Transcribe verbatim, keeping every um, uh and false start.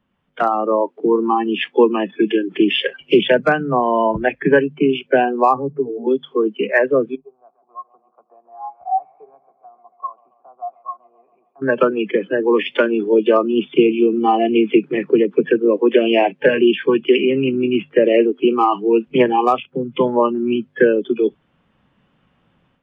a kormány és kormányfő döntése. És ebben a megközelítésben várható volt, hogy ez az ügyemmel foglalkozik a dé en á elkérhetetlen annak a tisztázása, és nem lehet annék ezt megvalósítani, hogy a minisztériumnál elnézzék meg, hogy a procedúra hogyan járt el, és hogy én, mint miniszter ez a témához milyen állásponton van, mit tudok